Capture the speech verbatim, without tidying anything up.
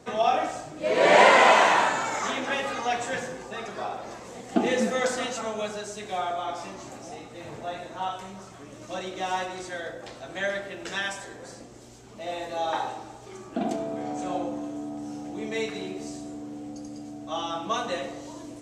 Waters? Yeah! He invented electricity, think about it. His first instrument was a cigar box instrument. Same thing with Langston Hopkins, Buddy Guy. These are American masters. And uh, so we made these on Monday.